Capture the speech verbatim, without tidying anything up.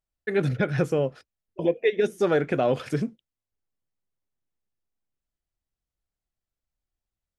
생각도 나가서 몇 개 이겼어 막 이렇게 나오거든.